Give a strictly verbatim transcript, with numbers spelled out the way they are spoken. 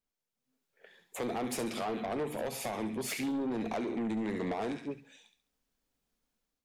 Von einem zentralen Bahnhof aus fahren Buslinien in alle umliegenden Gemeinden.